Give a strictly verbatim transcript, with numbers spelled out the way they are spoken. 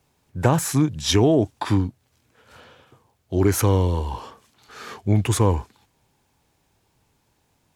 出すジョーク。俺さ、ほんとさ、